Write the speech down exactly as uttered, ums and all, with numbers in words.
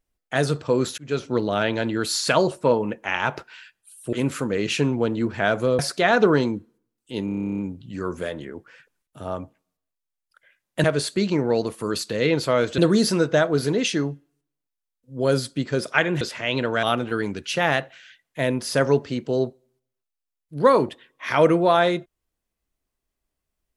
as opposed to just relying on your cell phone app for information when you have a gathering in your venue. Um, and have a speaking role the first day. And so I was, and the reason that that was an issue was because I didn't just hanging around monitoring the chat, and several people wrote, how do I